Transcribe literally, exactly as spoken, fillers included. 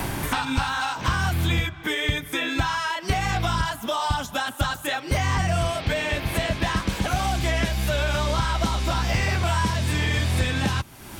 Ослепительно невозможно совсем не любить себя. Руки целовал твоим родителям.